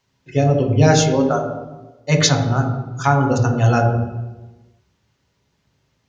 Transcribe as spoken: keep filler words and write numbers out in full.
για να τον πιάσει όταν έξαφνα, χάνοντας τα μυαλά του,